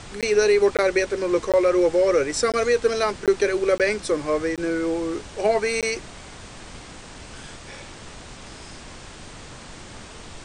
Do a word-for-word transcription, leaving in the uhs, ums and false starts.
vidare i vårt arbete med lokala råvaror. I samarbete med lantbrukare Ola Bengtsson har vi nu har vi